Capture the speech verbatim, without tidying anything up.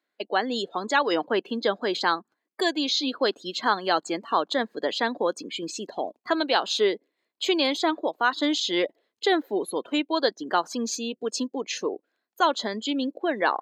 在管理皇家委员会听证会上，各地市议会提倡要检讨政府的山火警讯系统。他们表示，去年山火发生时，政府所推播的警告信息不清不楚，造成居民困扰，